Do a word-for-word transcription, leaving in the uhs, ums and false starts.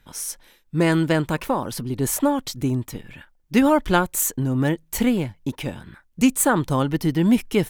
Men vänta kvar så blir det snart din tur. Du har plats nummer tre i kön. Ditt samtal betyder mycket